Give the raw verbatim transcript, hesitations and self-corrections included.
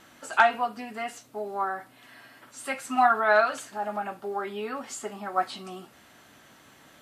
So I will do this for six more rows. I don't want to bore you sitting here watching me